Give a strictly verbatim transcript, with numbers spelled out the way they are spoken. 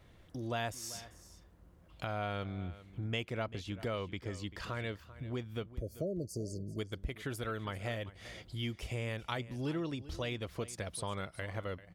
less um, make it up as you go, because you kind of, with the performances and with the pictures that are in my head, you can, I literally play the footsteps on a, I have a